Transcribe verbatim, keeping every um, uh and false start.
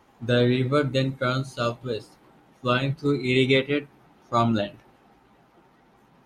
The river then turns southwest, flowing through irrigated farmland.